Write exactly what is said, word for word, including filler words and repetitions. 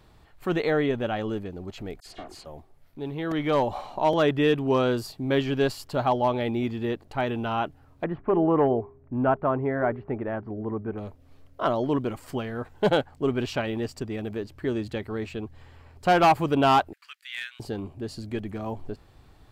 for the area that I live in, which makes sense. So and then here we go. All I did was measure this to how long I needed it, tied a knot. I just put a little nut on here. I just think it adds a little bit of, I don't know, a little bit of flair, a little bit of shininess to the end of it. It's purely as decoration. Tied it off with a knot, clip the ends, and this is good to go. This